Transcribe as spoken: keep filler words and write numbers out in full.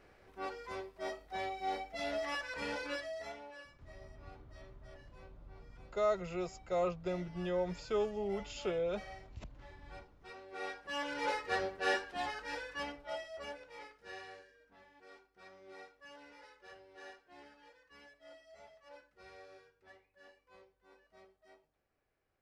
Как же с каждым днем все лучше.